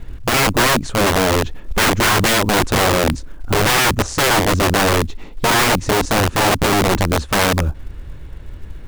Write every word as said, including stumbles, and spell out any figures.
Their Greeks were heard, they drove out their tyrants, and while the Son is of age, he makes himself help even to this Father.